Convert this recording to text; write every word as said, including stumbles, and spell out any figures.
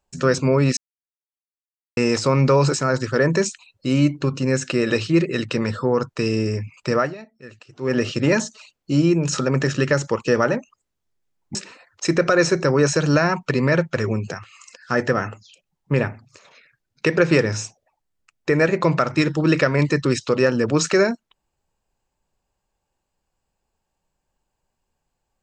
Esto es muy, eh, son dos escenarios diferentes y tú tienes que elegir el que mejor te, te vaya, el que tú elegirías y solamente explicas por qué, ¿vale? Si te parece, te voy a hacer la primera pregunta. Ahí te va. Mira, ¿qué prefieres? ¿Tener que compartir públicamente tu historial de búsqueda